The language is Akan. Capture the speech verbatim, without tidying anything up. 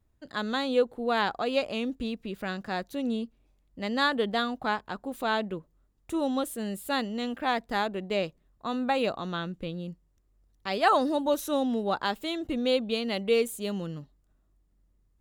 Amanyɔkuo a ɔyɛ N P P frankaatoni Nana Addo Dankwa Akufo-Addo tuu mu sensan ne nkrataa do dɛ ɔmmɛyɛ ɔmampanyin. Ayɛwo ho bosom mu wɔ afe mpem abien na aduosia mu no,